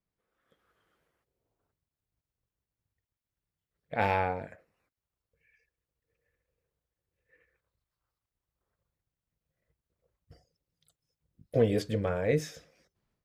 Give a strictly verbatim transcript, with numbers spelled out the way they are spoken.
Ah, conheço demais.